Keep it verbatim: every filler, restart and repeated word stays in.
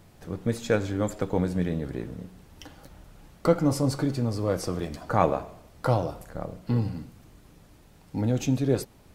Вот мы сейчас живем в таком измерении времени. Как на санскрите называется время? Кала. Кала. Кала. Угу. Мне очень интересно.